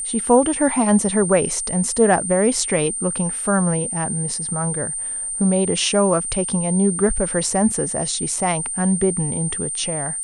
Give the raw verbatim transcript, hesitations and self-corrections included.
She folded her hands at her waist and stood up very straight, looking firmly at Missus Munger, who made a show of taking a new grip of her senses as she sank unbidden into a chair.